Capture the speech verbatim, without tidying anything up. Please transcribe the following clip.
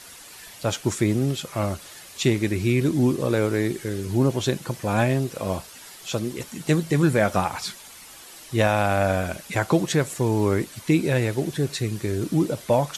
der skulle findes, og tjekke det hele ud og lave det hundrede procent compliant, og sådan, ja, det, det vil være rart. Jeg, jeg er god til at få idéer, jeg er god til at tænke ud af boks,